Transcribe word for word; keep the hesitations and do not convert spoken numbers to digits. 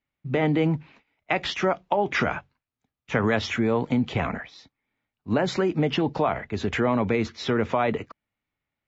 Bending Extra Ultra Terrestrial Encounters. Leslie Mitchell Clark is a Toronto-based certified